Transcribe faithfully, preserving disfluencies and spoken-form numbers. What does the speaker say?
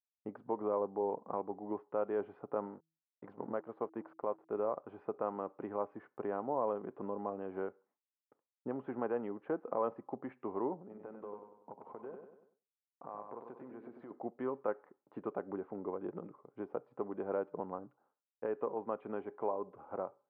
Xbox alebo, alebo Google Stadia, že sa tam Xbox, Microsoft Xcloud teda, že sa tam prihlásiš priamo, ale je to normálne, že nemusíš mať ani účet, ale si kúpiš tú hru v Nintendo obchode a proste tým, že si si ju kúpil, tak ti to tak bude fungovať jednoducho, že sa ti to bude hrať online. A je to označené, že cloud hra.